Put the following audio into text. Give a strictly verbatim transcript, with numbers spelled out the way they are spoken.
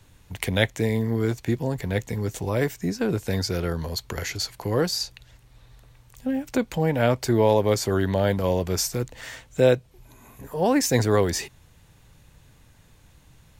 connecting with people and connecting with life. These are the things that are most precious, of course. And I have to point out to all of us, or remind all of us, that that all these things are always here.